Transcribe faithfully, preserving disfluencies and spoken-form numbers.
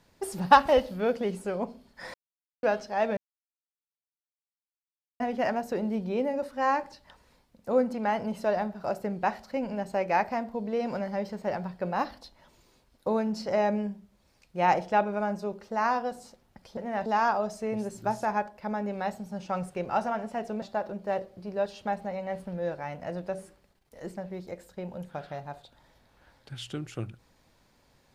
Es war halt wirklich so. Ich übertreibe. Dann habe ich halt einfach so Indigene gefragt und die meinten, ich soll einfach aus dem Bach trinken, das sei gar kein Problem. Und dann habe ich das halt einfach gemacht. Und ähm, ja, ich glaube, wenn man so klares, klar aussehendes Wasser hat, kann man dem meistens eine Chance geben. Außer man ist halt so eine Stadt und da, die Leute schmeißen da ihren ganzen Müll rein. Also das ist natürlich extrem unvorteilhaft. Das stimmt schon.